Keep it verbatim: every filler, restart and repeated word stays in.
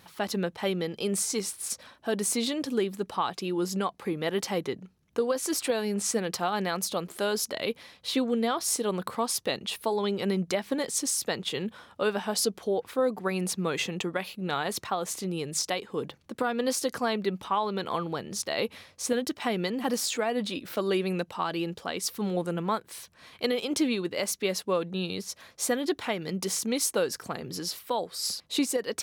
Fatima Payman insists her decision to leave the party was not premeditated. The West Australian senator announced on Thursday she will now sit on the crossbench following an indefinite suspension over her support for a Greens motion to recognise Palestinian statehood. The Prime Minister claimed in Parliament on Wednesday Senator Payman had a strategy for leaving the party in place for more than a month. In an interview with S B S World News, Senator Payman dismissed those claims as false. She said